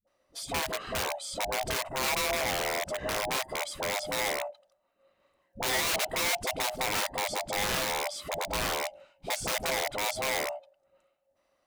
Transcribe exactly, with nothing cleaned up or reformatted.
So the house ordered water air to her workers for his meal. When he had agreed to give the workers a denarius for the day, he said that it was well.